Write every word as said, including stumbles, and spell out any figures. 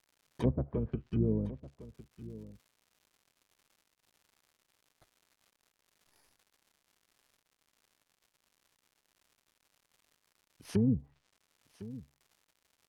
Cosas conflictivas, weón. Cosas conflictivas, weón. Sí, sí.